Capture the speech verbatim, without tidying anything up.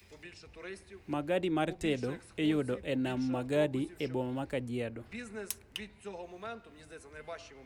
Magadi mar tedo iyudo e nam Magadi e boma ma Kajiado.